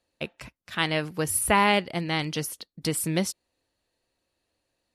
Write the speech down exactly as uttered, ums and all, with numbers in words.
like kind of was said and then just dismissed